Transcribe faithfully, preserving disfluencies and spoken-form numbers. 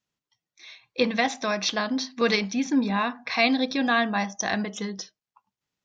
In Westdeutschland wurde in diesem Jahr kein Regionalmeister ermittelt.